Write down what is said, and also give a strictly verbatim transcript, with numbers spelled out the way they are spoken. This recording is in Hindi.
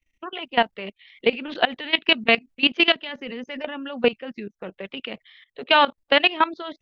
ज़रूर लेके आते हैं। लेकिन उस अल्टरनेट के बैक पीछे का क्या सीन है, जैसे अगर हम लोग व्हीकल्स यूज़ करते हैं, ठीक है? तो क्या होता है ना कि हम सोचते